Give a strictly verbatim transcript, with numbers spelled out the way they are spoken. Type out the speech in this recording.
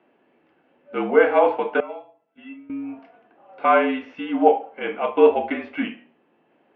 The Warehouse Hotel in Tai Si Walk and Upper Hokkien Street.